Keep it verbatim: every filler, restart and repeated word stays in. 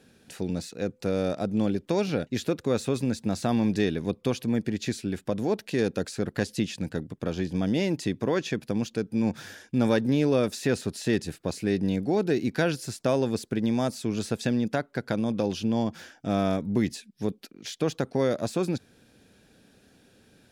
Это одно ли то же? И что такое осознанность на самом деле? Вот то, что мы перечислили в подводке, так саркастично как бы про жизнь в моменте и прочее, потому что это, ну, наводнило все соцсети в последние годы и, кажется, стало восприниматься уже совсем не так, как оно должно э, быть. Вот что ж такое осознанность?